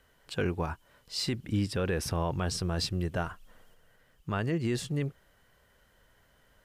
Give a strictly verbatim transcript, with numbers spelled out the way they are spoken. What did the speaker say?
절과 십이 절에서 말씀하십니다. 만일 예수님